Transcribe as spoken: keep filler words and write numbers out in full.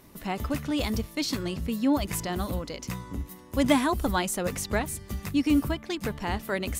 Prepare quickly and efficiently for your external audit. With the help of I S O Express, you can quickly prepare for an external